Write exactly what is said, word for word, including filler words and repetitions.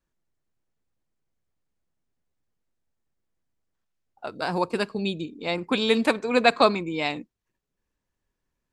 بقى هو كده كوميدي يعني، كل اللي انت بتقوله ده كوميدي يعني.